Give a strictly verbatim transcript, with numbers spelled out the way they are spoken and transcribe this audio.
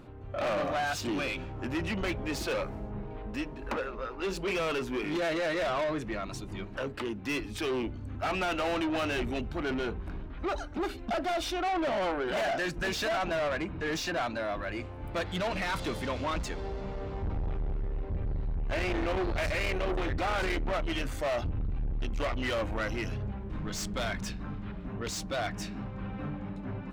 Oh, the last shit. wing. Did you make this up? Did uh, let's be honest with you. Yeah, yeah, yeah. I'll always be honest with you. Okay, did so I'm not the only one that's gonna put in the. Look, look, I got shit on there already. Yeah, there's there's shit on there already. There's shit on there already. But you don't have to if you don't want to. I ain't know. I ain't know what God ain't brought me this far. It dropped me off right here. Respect. Respect.